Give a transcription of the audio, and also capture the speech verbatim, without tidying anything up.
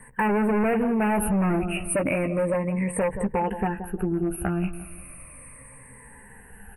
I was eleven miles from March, said Anne, resigning herself to bald facts with a little sigh.